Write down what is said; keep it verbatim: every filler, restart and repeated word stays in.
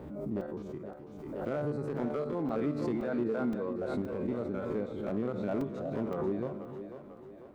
Gracias a este contrato, Madrid seguirá liderando las iniciativas de Naciones Españolas en la lucha contra el ruido